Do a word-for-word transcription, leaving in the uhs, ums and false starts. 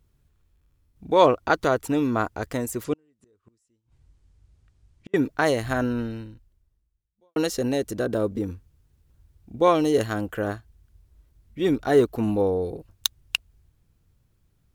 Ball atɔ atena mu ma akansifo no redzi ahurusi. Wim ayɛ hann. Ball no hyɛ net dadaw bi mu. Ball no yɛ hankra. Wim ayɛ kumbɔɔ.